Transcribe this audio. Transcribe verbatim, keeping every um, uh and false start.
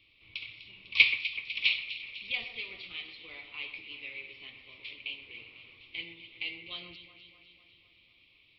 Yes, there were times where I could be very resentful and angry, and and one